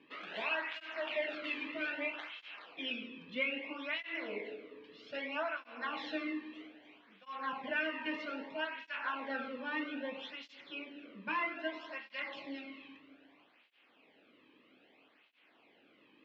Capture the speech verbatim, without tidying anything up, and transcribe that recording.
Basta definitivnie i dziękujemy seniorom naszym, bo naprawdę są tak zaangażowani we wszystkim. Bardzo serdecznie